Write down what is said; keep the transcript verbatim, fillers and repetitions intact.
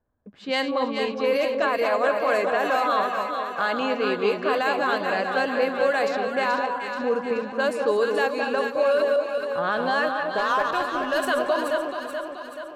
खुबशेन मम्मीचेर एक कार्यावळ पळयतालों हांव आनी रेंवेखाला भांगराचो लेपोड आशिल्ल्या मुर्तींचो सोद लागिल्लो पळोवन आंगार कांटो सुल्लो सामको म्हजो.